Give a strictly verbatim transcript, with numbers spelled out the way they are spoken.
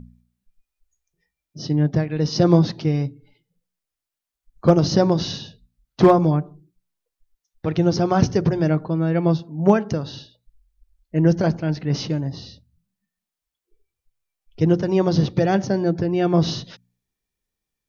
Señor, te agradecemos que conocemos tu amor, porque nos amaste primero cuando éramos muertos en nuestras transgresiones, que no teníamos esperanza, no teníamos